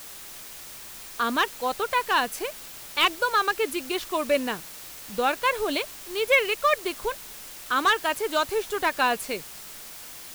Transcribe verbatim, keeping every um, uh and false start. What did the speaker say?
আমার কত টাকা আছে একদম আমাকে জিজ্ঞেস করবেন না। দরকার হলে নিজের রেকর্ড দেখুন, আমার কাছে যথেষ্ট টাকা আছে।